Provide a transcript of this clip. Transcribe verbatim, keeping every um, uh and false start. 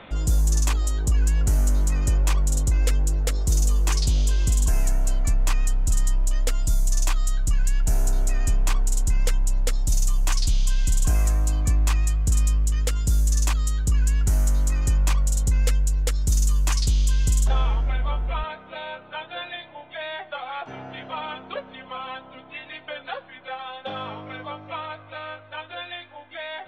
Tutti li penna fidana, me va fatta, da delle cucchiette.